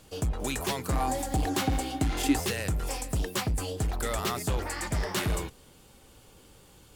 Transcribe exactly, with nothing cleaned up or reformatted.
Weak one call. She said, girl, I'm so